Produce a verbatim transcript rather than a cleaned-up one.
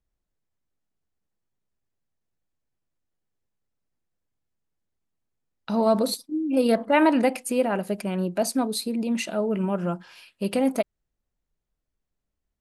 هو بص، هي بتعمل ده كتير على فكرة، يعني بسمة بوسيل دي مش أول مرة. هي كانت